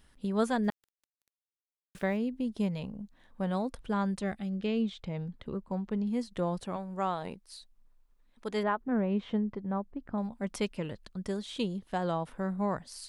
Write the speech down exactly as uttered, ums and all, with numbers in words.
He was at the very beginning when old Planter engaged him to accompany his daughter on rides. But his admiration did not become articulate until she fell off her horse.